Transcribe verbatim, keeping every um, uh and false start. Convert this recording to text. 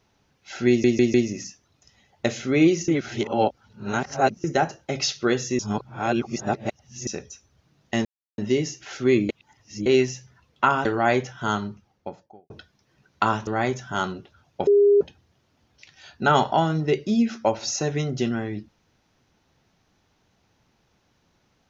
Phrases. A phrase or an adjective that expresses how that person is. And this phrase is at the right hand of God. At the right hand of God. Now, on the eve of seventh of January